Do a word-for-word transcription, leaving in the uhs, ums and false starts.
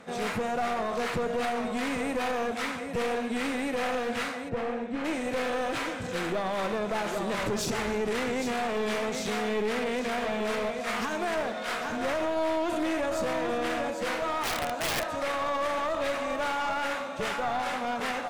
فراغ تو دلگیره دلگیره دلگیره خیال وصل تو شیرینه شیرینه همه یه روز میرسه که دامنت رو بگیرم که دامنت